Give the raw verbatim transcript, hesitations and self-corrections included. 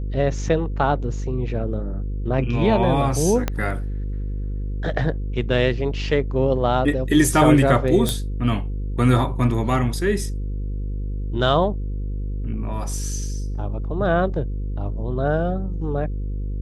é, sentado assim já na, na guia, né? Na rua. Nossa, cara. E daí a gente chegou lá. E, eles estavam de capuz veio. Ou não? Quando, quando roubaram vocês? Não. Nossa. Tava com nada. Estavam na, na